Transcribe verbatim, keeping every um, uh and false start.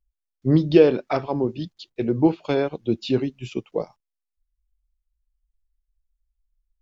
Miguel Abramovic est le beau-frère de Thierry Dussautoir.